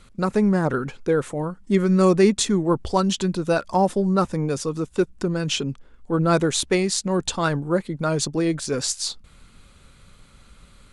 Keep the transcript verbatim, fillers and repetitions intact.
Nothing mattered, therefore, even though they too were plunged into that awful nothingness of the fifth dimension, where neither space nor time recognizably exists.